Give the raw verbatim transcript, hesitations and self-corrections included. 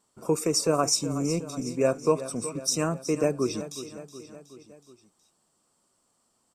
professeur assigné qui lui apporte son soutien pédagogique.